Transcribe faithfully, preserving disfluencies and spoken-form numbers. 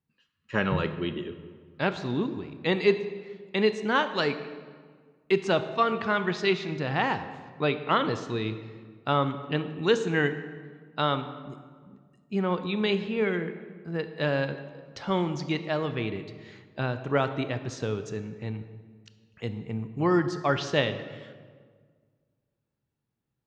Kinda like we do. Absolutely, and it and it's not like it's a fun conversation to have, like, honestly, um, and listener, um, you know, you may hear that, uh, tones get elevated, uh, throughout the episodes and and and and words are said.